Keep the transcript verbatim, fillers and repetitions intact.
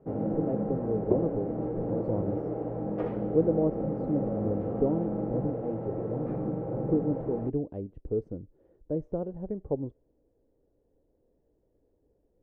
to make them more relevant songs when the mice consumed the dying body age of one, equivalent to a middle-aged person. They started having problems